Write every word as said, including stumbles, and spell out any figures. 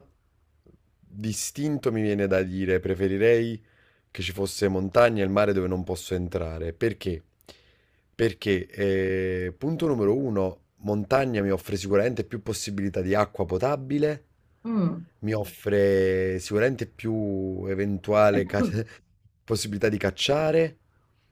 D'istinto mi viene da dire, preferirei che ci fosse montagna e il mare dove non posso entrare. Perché? Perché, eh, punto numero uno, montagna mi offre sicuramente più possibilità di acqua potabile, Mm. mi offre sicuramente più eventuale ca- possibilità di cacciare